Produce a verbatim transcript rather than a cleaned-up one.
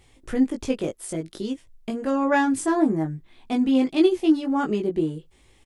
"Print the tickets," said Keith, "and go around selling them, and be in anything you want me to be."